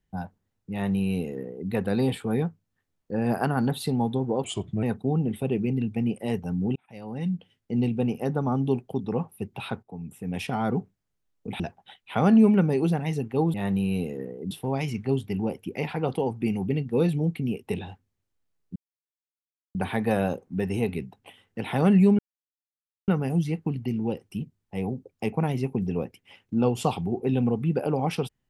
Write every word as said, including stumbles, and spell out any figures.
آه، يعني جدلية شوية. آه، أنا عن نفسي الموضوع بأبسط ما يكون. الفرق بين البني آدم والحيوان إن البني آدم عنده القدرة في التحكم في مشاعره. لا، حيوان يوم لما يقول انا عايز اتجوز يعني، فهو عايز يتجوز دلوقتي، اي حاجه هتقف بينه وبين الجواز ممكن يقتلها. ده حاجه بديهيه جدا. الحيوان اليوم لما يعوز ياكل دلوقتي هيقو- هيكون عايز ياكل دلوقتي. لو صاحبه اللي مربيه بقاله عشر